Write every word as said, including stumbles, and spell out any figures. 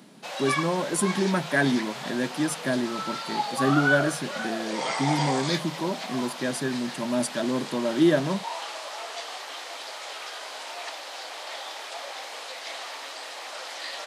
pues no, es un clima cálido. El de aquí es cálido porque pues hay lugares de aquí mismo de México en los que hace mucho más calor todavía, ¿no?